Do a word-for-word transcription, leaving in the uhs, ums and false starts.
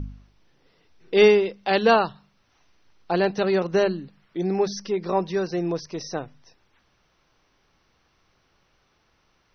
Et elle a à l'intérieur d'elle une mosquée grandiose et une mosquée sainte.